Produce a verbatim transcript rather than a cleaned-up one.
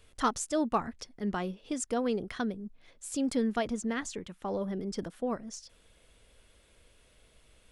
Top still barked, and by his going and coming, seemed to invite his master to follow him into the forest.